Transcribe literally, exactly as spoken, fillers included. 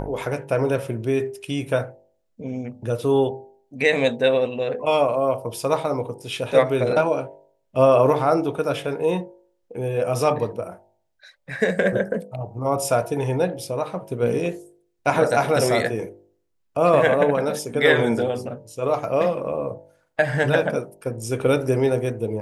وحاجات تعملها في البيت، كيكة، مم. جاتو. جامد ده والله. اه اه فبصراحة انا ما كنتش احب تحفة ده. القهوة. اه اروح عنده كده عشان ايه؟ آه، اظبط بقى. آه، بنقعد ساعتين هناك بصراحة، بتبقى ايه؟ ده احلى ساعة احلى الترويقة. ساعتين. اه اروق نفسي كده جامد ده وننزل، بص- والله. بصراحة اه اه لا، كانت كانت ذكريات جميلة جدا يعني.